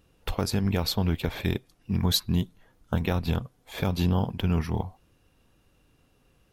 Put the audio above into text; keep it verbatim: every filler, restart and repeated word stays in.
Troisième garçon de café, Mousni, un gardien, Ferdinand de nos jours.